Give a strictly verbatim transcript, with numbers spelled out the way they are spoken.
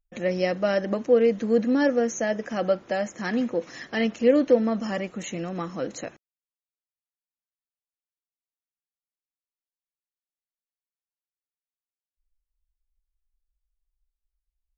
રહ્યા બાદ બપોરે ધોધમાર વરસાદ ખાબકતા સ્થાનિકો અને ખેડૂતોમાં ભારે ખુશીનો માહોલ છે.